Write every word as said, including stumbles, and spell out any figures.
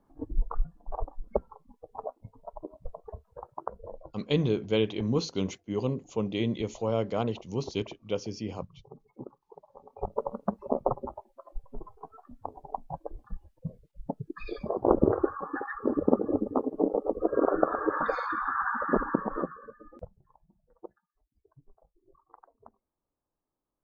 Am Ende werdet ihr Muskeln spüren, von denen ihr vorher gar nicht wusstet, dass ihr sie habt.